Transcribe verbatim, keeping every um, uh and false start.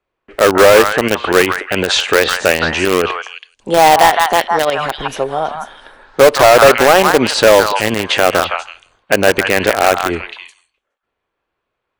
arise from the grief and the stress they endured. Yeah, that, that really happens a lot. Well, Tara, they blamed themselves and each other, and they began to argue.